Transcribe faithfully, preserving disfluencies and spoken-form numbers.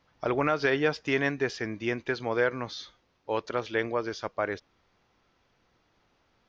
Algunas de ellas tienen descendientes modernos, otras lenguas desaparecidas.